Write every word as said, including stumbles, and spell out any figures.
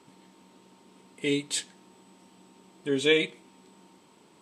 eight. There's eight.